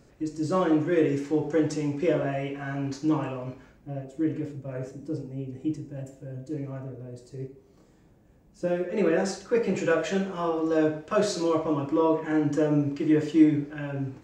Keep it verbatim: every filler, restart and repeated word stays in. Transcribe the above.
It's designed really for printing P L A and nylon. Uh, it's really good for both. It doesn't need a heated bed for doing either of those two. So anyway, that's a quick introduction. I'll uh, post some more up on my blog and um, give you a few um,